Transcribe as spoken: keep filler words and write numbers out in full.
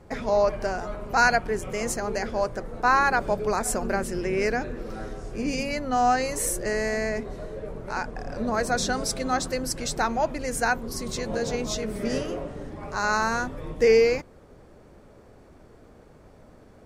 Derrota para a presidência é uma derrota para a população brasileira e nós, é, a, nós achamos que nós temos que estar mobilizados no sentido da gente vir a ter